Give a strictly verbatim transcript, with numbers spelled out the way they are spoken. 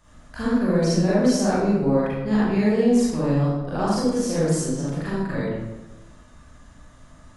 Conquerors have ever sought reward not merely in spoil, but also the services of the conquered.